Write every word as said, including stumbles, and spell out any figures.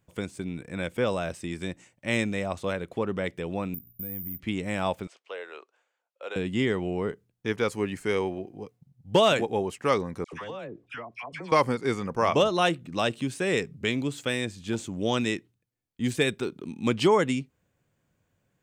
offense in the N F L last season, and they also had a quarterback that won the M V P and Offensive Player of the Year award. If that's what you feel, what, but what, what was struggling because offense isn't a problem. But like like you said, Bengals fans just wanted. You said the majority